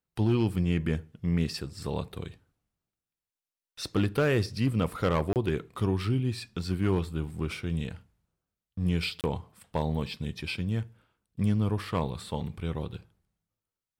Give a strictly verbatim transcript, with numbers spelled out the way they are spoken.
плыл в небе месяц золотой. Сплетаясь дивно в хороводы, кружились звезды в вышине. Ничто в полночной тишине не нарушало сон природы.